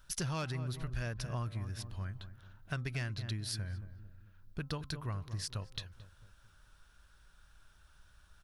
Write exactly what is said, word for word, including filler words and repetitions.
Mister Harding was prepared to argue this point, and began to do so, but Doctor Grantley stopped him.